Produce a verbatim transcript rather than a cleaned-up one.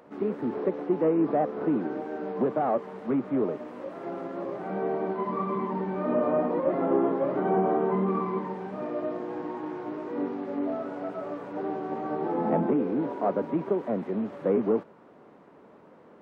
to sixty days at sea without refueling. And these are the diesel engines they will